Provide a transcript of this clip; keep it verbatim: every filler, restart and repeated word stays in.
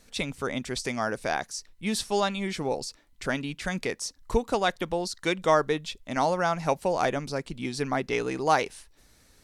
searching for interesting artifacts, useful unusuals, trendy trinkets, cool collectibles, good garbage, and all-around helpful items I could use in my daily life.